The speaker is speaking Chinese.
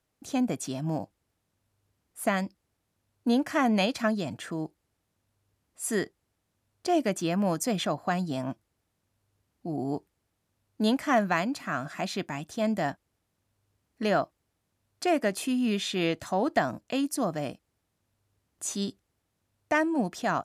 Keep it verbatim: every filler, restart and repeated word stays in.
天的节目。三，您看哪场演出？四，这个节目最受欢迎。五，您看晚场还是白天的？六，这个区域是头等 A 座位。七，单幕票